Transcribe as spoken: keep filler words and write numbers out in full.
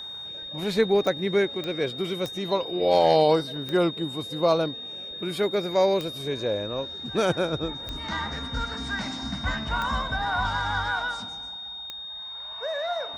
Bo wcześniej było tak niby, kurde, wiesz, duży festiwal, wow, jesteśmy wielkim festiwalem. Potem się okazywało, że co się dzieje, no.